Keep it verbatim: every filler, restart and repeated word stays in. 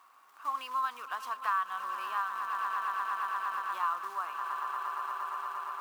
พรุ่งนี้เมื่อวันหยุดราชการนะรู้หรือยังยาวด้วย